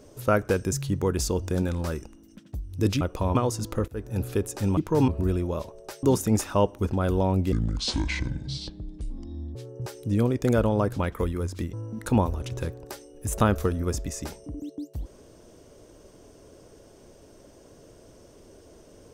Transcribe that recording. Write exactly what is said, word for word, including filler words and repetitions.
The fact that this keyboard is so thin and light. The G my palm mouse is perfect and fits in my Pro really well. Those things help with my long gaming sessions. The only thing I don't like is micro U S B. Come on Logitech, it's time for U S B C.